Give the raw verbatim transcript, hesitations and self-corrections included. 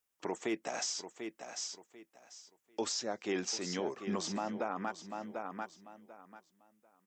profetas, profetas, profetas. O sea que el Señor nos manda a amar, manda a amar, manda a amar, manda a amar.